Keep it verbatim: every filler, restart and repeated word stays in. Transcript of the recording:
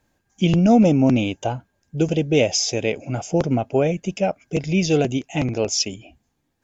Il nome Moneta dovrebbe essere una forma poetica per l'isola di Anglesey.